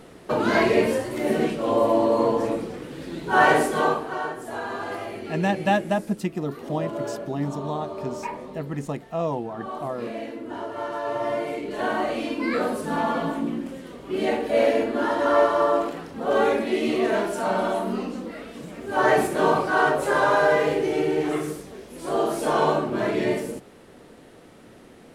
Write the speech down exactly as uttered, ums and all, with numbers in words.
And that, that, that particular point explains a lot, because everybody's like, oh, our, our